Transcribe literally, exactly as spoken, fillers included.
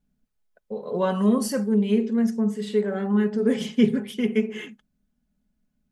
O, o anúncio é bonito, mas quando você chega lá não é tudo aquilo que